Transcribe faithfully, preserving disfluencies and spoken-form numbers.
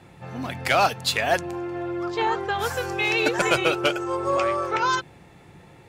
Oh my god, Chad. Chad, that was amazing. Oh my god.